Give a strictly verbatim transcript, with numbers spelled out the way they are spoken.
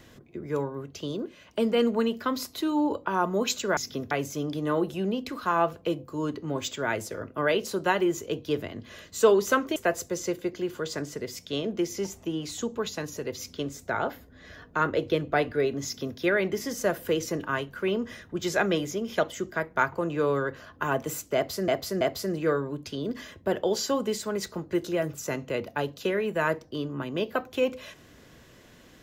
your routine. And then when it comes to uh, moisturizing, you know, you need to have a good moisturizer, all right? So that is a given. So something that's specifically for sensitive skin, this is the Super Sensitive Skin Stuff. Um, again, by Graydon Skincare, and this is a face and eye cream, which is amazing. Helps you cut back on your uh, the steps and steps and steps in your routine. But also, this one is completely unscented. I carry that in my makeup kit.